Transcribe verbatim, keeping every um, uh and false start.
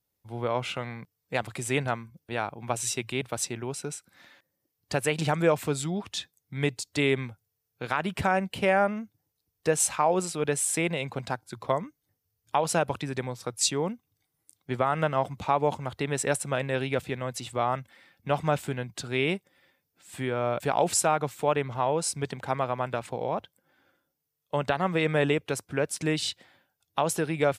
wo wir auch schon ja, einfach gesehen haben, ja, um was es hier geht, was hier los ist. Tatsächlich haben wir auch versucht, mit dem radikalen Kern des Hauses oder der Szene in Kontakt zu kommen, außerhalb auch dieser Demonstration. Wir waren dann auch ein paar Wochen, nachdem wir das erste Mal in der Riga vierundneunzig waren, nochmal für einen Dreh, für, für Aufsage vor dem Haus mit dem Kameramann da vor Ort. Und dann haben wir eben erlebt, dass plötzlich aus der Riga